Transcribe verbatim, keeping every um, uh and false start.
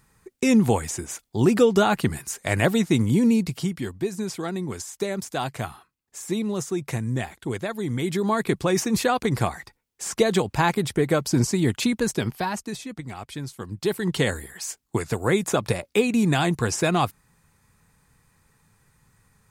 Invoices, legal documents, and everything you need to keep your business running with Stamps dot com. Seamlessly connect with every major marketplace and shopping cart. Schedule package pickups and see your cheapest and fastest shipping options from different carriers with rates up to eighty-nine percent off.